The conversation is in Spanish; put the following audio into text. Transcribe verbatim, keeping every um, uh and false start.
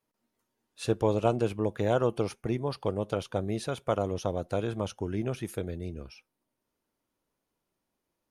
Se podrán desbloquear otros primos con otras camisas para los avatares masculinos y femeninos.